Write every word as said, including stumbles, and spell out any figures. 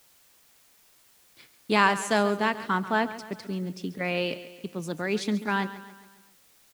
Yeah, so that conflict between the Tigray People's Liberation Front